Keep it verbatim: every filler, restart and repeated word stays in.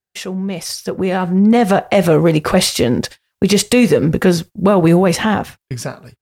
myths that we have never, ever really questioned. We just do them because, well, we always have. Exactly.